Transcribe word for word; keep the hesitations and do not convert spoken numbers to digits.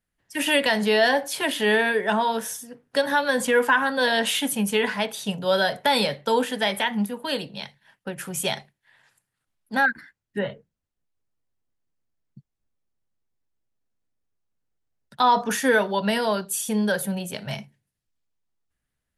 就是感觉确实，然后是跟他们其实发生的事情其实还挺多的，但也都是在家庭聚会里面会出现。那对，哦，不是，我没有亲的兄弟姐妹。